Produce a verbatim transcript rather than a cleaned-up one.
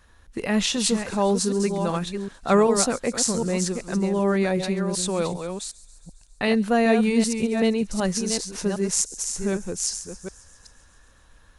The ashes of coals and lignite are also excellent means of ameliorating the soil, and they are used in many places for this purpose.